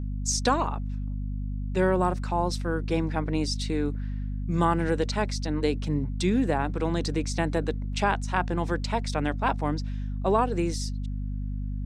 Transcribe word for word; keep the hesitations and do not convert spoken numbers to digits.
stop. There are a lot of calls for game companies to monitor the text, and they can do that, but only to the extent that the chats happen over text on their platforms. A lot of these